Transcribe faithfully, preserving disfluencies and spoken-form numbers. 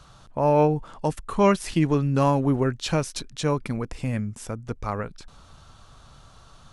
"Oh, of course he will know we were just joking with him," said the parrot.